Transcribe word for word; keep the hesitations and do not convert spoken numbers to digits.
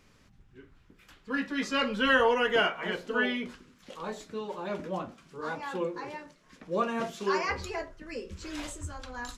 Three three seven zero. What do I got? I got I still, three. I still I have one for I absolute. Have, I have one absolute. I actually had three. Two misses on the last.